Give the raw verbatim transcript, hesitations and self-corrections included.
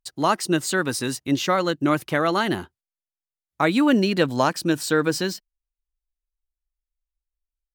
Locksmith Services in Charlotte, North Carolina. Are you in need of locksmith services?